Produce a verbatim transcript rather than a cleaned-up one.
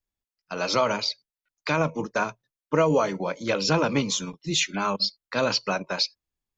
Aleshores, cal aportar prou aigua i els elements nutricionals que les plantes